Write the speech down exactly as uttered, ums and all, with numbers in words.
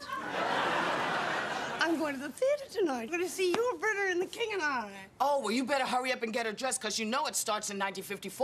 I'm going to the theater tonight. I'm going to see Yul Brynner in The King and I. Oh, well, you better hurry up and get her dressed, because you know it starts in nineteen fifty-four.